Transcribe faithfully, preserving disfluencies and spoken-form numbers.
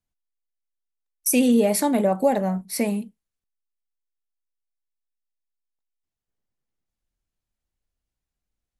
Sí, eso me lo acuerdo, sí.